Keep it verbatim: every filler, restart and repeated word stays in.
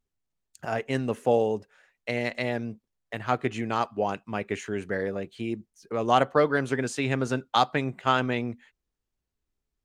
uh, in the fold. And, and and how could you not want Micah Shrewsbury? Like he, a lot of programs are going to see him as an up and coming